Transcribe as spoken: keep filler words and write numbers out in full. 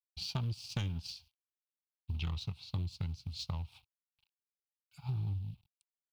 some sense, Joseph, some sense of self. Um,